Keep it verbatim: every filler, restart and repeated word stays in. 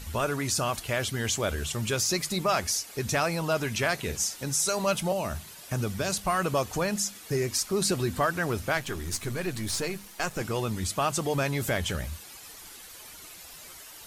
Buttery soft cashmere sweaters from just sixty bucks, Italian leather jackets, and so much more. And the best part about Quince, they exclusively partner with factories committed to safe, ethical, and responsible manufacturing.